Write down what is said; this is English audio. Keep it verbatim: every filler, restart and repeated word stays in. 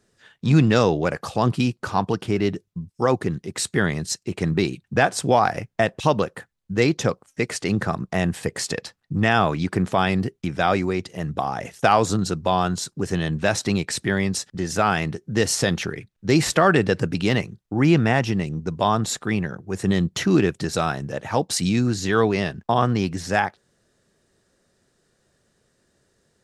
you know what a clunky, complicated, broken experience it can be. That's why at Public, they took fixed income and fixed it. Now you can find, evaluate, and buy thousands of bonds with an investing experience designed this century. They started at the beginning, reimagining the bond screener with an intuitive design that helps you zero in on the exact